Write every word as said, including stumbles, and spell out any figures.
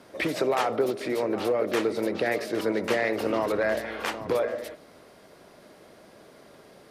piece of liability on the drug dealers and the gangsters and the gangs and all of that, but